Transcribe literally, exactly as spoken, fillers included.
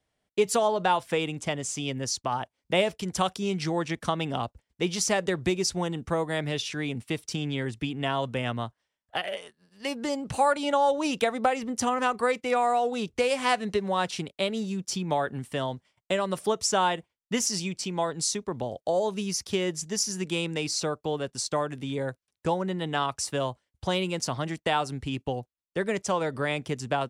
It's all about fading Tennessee in this spot. They have Kentucky and Georgia coming up. They just had their biggest win in program history in fifteen years, beating Alabama. Uh, they've been partying all week. Everybody's been telling them how great they are all week. They haven't been watching any U T Martin film. And on the flip side, this is U T Martin's Super Bowl. All of these kids, this is the game they circled at the start of the year, going into Knoxville, playing against one hundred thousand people. They're going to tell their grandkids about